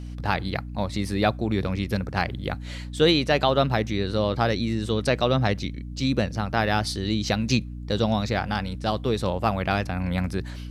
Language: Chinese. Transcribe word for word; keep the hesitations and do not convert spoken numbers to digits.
不太一样哦。其实要顾虑的东西真的不太一样，所以在高端牌局的时候，他的意思是说，在高端牌局基本上大家实力相近的状况下，那你知道对手的范围大概长什么样子，